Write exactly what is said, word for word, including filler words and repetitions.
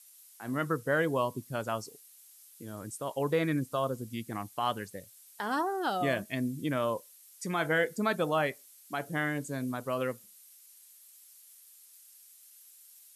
I remember very well because I was, you know, installed, ordained and installed as a deacon on Father's Day. Oh. Yeah, and you know, to my very to my delight, my parents and my brother